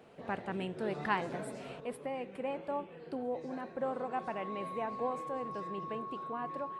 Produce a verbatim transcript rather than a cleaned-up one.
Departamento de Caldas. Este decreto tuvo una prórroga para el mes de agosto del dos mil veinticuatro